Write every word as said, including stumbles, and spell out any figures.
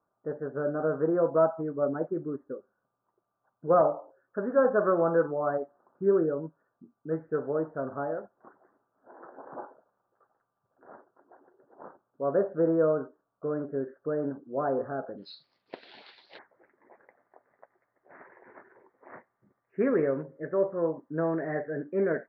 This is another video brought to you by Mikey Bustos. Well, have you guys ever wondered why helium makes your voice sound higher? Well, this video is going to explain why it happens. Helium is also known as an inert